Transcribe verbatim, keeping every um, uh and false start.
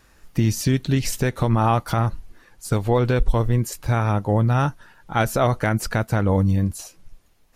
Die südlichste Comarca sowohl der Provinz Tarragona als auch ganz Kataloniens.